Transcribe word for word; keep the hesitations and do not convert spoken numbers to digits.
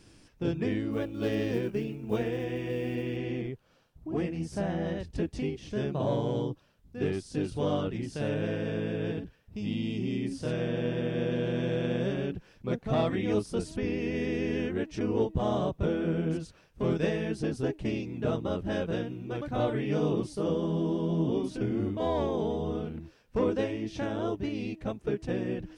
the new and living way. When he sat to teach them all, this is what he said. He said, Makarios the spiritual paupers, for theirs is the kingdom of heaven. Makarios those who mourn, for they shall be comforted.